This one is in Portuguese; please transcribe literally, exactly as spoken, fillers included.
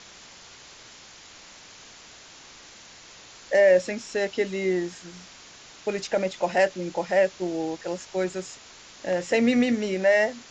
É, sem ser aqueles politicamente correto, incorreto, aquelas coisas, é, sem mimimi, né?